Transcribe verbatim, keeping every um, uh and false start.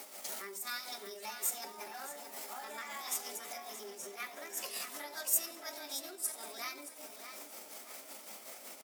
Pensant en violència, en terror, en actes fins i tot inimaginables, però tots cent quatre minuts laborant